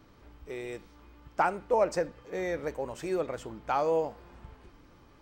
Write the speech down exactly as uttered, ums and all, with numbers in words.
eh, tanto al ser eh, reconocido el resultado